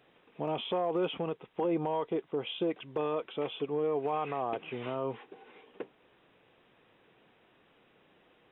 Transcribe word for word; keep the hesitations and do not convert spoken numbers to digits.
when I saw this one at the flea market for six bucks, I said, well, why not, you know?